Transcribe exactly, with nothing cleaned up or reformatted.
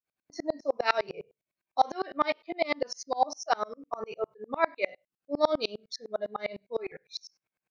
sentimental value, although it might command a small sum on the open market belonging to one of my employers.